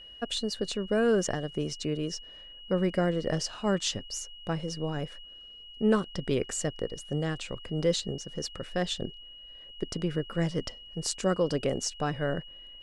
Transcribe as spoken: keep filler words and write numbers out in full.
Options which arose out of these duties were regarded as hardships by his wife, not to be accepted as the natural conditions of his profession, but to be regretted and struggled against by her